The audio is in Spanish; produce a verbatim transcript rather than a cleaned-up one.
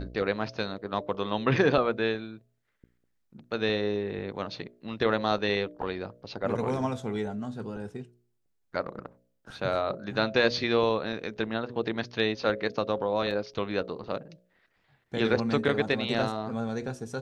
el teorema este, que no me acuerdo el nombre de la, del... de... bueno, sí, un teorema de probabilidad, para sacar Los la recuerdos probabilidad. malos se olvidan, ¿no? Se podría decir. Claro, claro. O sea, literalmente ha sido eh, eh, terminar el segundo trimestre y saber que está todo aprobado y ya se te olvida todo, ¿sabes? Y el Pero resto igualmente, creo de que matemáticas, de tenía... matemáticas esas